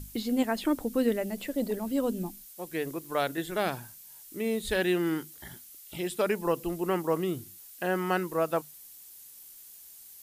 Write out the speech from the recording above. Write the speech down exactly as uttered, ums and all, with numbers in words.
génération à propos de la nature et de l'environnement. Okay, good brandis lah. Mi serim history bro tumbunan bro mi. Eman brother